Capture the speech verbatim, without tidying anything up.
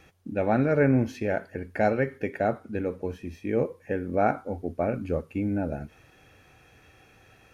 Davant la renúncia el càrrec de cap de l'oposició el va ocupar Joaquim Nadal.